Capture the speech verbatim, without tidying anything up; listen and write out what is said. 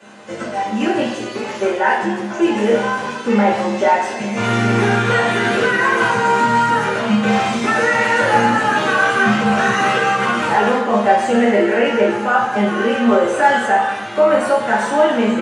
Unity is the Latin tribute to Michael Jackson. Álbum con canciones del rey del pop en ritmo de salsa, comenzó casualmente